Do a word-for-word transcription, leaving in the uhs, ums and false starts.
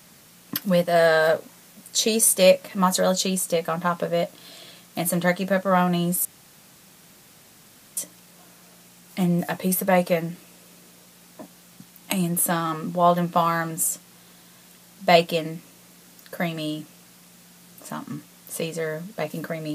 with a cheese stick, mozzarella cheese stick on top of it, and some turkey pepperonis, and a piece of bacon, and some Walden Farms bacon creamy something. Caesar bacon creamy